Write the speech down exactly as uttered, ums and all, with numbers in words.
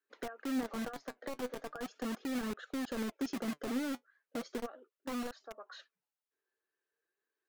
Pea kümmekond aastat reede taga istunud Hiina üks kuulsamaid dissidente Liu lasti vanglast vabaks.